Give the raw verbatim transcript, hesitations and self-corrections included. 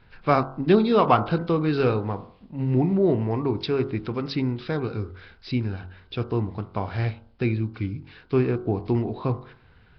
Và nếu như là bản thân tôi bây giờ mà muốn mua một món đồ chơi thì tôi vẫn xin phép là ừ, xin là cho tôi một con tò he Tây Du Ký tôi của Tôn Ngộ Không.